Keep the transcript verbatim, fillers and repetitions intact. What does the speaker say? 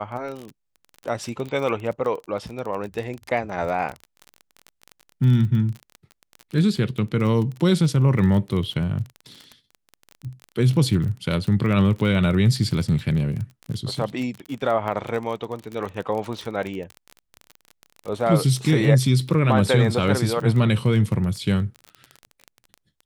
trabajan así con tecnología, pero lo hacen normalmente es en Canadá. Uh-huh. Eso es cierto, pero puedes hacerlo remoto, o sea, es posible. O sea, un programador puede ganar bien si se las ingenia bien. Eso o sea, y, y trabajar remoto con tecnología, ¿cómo funcionaría? O sea, pues es que en sí es programación, ¿sabes? Es, es manejo de información.